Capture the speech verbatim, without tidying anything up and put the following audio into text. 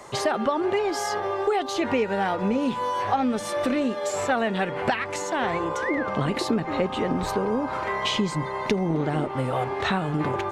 Is that Bombay's? Where'd she be without me? On the street, selling her backside. Likes my pigeons, though. She's doled out the odd pound or